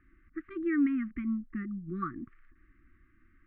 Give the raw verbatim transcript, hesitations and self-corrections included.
The figure may have been good once,